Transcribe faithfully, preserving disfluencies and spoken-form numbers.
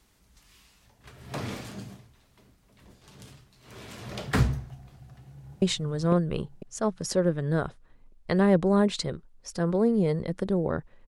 was on me, self-assertive enough, and I obliged him, stumbling in at the door